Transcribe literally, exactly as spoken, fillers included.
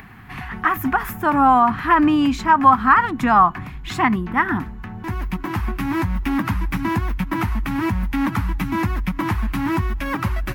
از بس تو را همیشه و هر جا شنیدم.